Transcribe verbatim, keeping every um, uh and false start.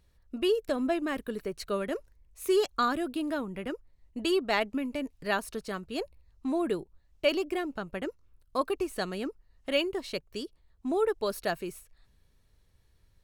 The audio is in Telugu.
బి తొంభై మార్కులు తెచ్చుకోవడం, సి ఆరోగ్యంగా ఉండడం, డి బ్యాడ్మింటన్ రాష్ట్ర ఛాంపియన్, మూడు టెలిగ్రామ్ పంపడం, ఒకటి సమయం, రెండు శక్తి, మూడు పోస్టాఫీస్.